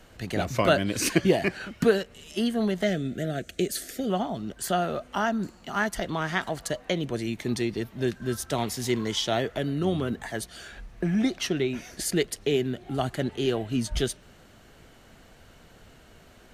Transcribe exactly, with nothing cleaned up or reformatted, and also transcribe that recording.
pick it like up. Five but, minutes. yeah, but even with them, they're like, it's full on. So I'm, I take my hat off to anybody who can do the, the, the dances in this show. And Norman has literally slipped in like an eel. He's just